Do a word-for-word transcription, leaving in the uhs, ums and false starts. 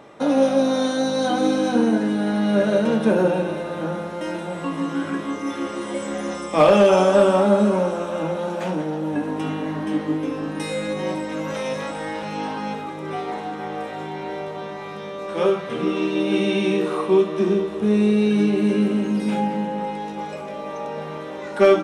कभी खुद पे कभी